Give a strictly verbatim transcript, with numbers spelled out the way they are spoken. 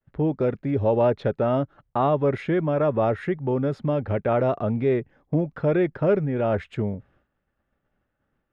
નફો કરતી હોવા છતાં આ વર્ષે મારા વાર્ષિક બોનસમાં ઘટાડા અંગે હું ખરેખર નિરાશ છું.